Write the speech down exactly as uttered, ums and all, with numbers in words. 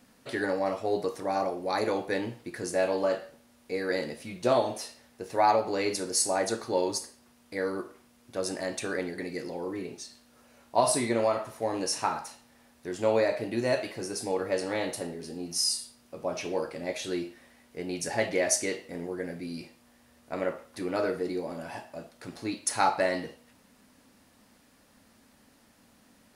You're going to want to hold the throttle wide open because that'll let air in. If you don't, the throttle blades or the slides are closed, air doesn't enter, and you're going to get lower readings. Also, you're going to want to perform this hot. There's no way I can do that because this motor hasn't ran in ten years. It needs a bunch of work, and actually it needs a head gasket, and we're going to be, I'm going to do another video on a, a complete top end